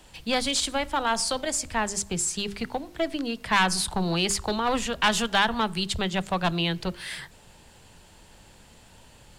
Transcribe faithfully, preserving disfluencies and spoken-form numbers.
E a gente vai falar sobre esse caso específico e como prevenir casos como esse, como ajudar uma vítima de afogamento